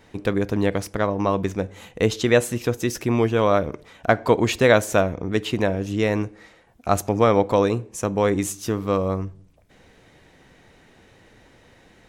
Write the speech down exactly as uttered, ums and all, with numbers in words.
Nikto by o tom nerozprával, mal by sme ešte viac týchto cistkých mužov a ako už teraz sa väčšina žien, aspoň v mojom okolí, sa bojí ísť v